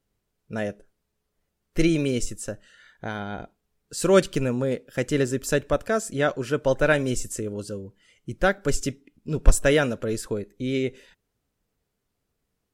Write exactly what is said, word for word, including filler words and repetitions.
на это. Три месяца. С Родькиным мы хотели записать подкаст, я уже полтора месяца его зову. И так постеп... ну, постоянно происходит. И